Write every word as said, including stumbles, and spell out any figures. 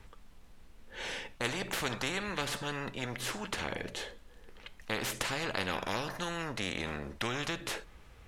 Er lebt von dem, was man ihm zuteilt. Er ist Teil einer Ordnung, die ihn duldet